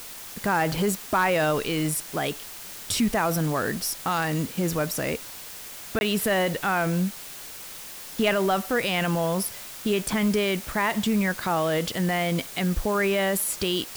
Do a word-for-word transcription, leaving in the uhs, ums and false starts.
God, his bio is like two thousand words on his website. But he said um, he had a love for animals. He attended Pratt Junior College and then Emporia State